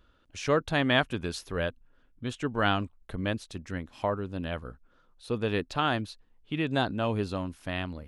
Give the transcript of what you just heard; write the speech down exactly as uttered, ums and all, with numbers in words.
A short time after this threat, Mister Brown commenced to drink harder than ever, so that at times he did not know his own family.